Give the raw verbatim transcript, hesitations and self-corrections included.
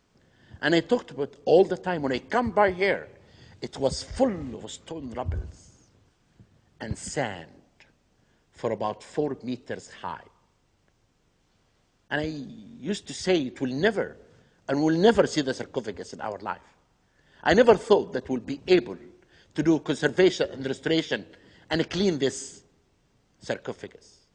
And I talked about all the time. When I come by here, it was full of stone rubbles and sand for about four meters high. And I used to say it will never, and we'll never see the sarcophagus in our life. I never thought that we'll be able to do conservation and restoration and clean this sarcophagus.